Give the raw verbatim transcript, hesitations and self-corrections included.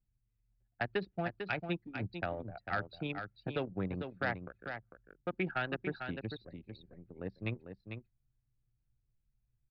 At this point, I think we can tell that our team has a winning track record. But behind the procedures, listening, listening,